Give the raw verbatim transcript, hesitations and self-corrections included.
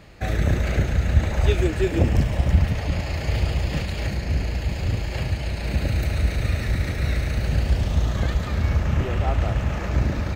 接住接住。